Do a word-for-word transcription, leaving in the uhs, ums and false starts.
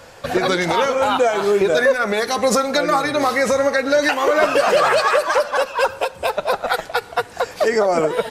එතන ඉඳලා එතන ඉඳලා මේක ප්‍රසන් කරනවා හරියට මගේ සරම කැඩලා වගේ මම ලැබ්බා. ඒක වල